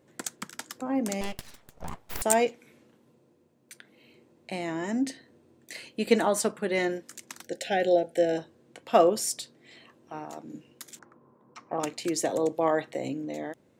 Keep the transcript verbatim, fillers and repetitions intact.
Bye, May. Site. And you can also put in the title of the, the post. Um, I like to use that little bar thing there.